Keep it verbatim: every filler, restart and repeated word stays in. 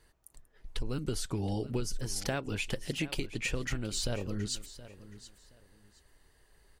Talimba School was established to educate the children of settlers.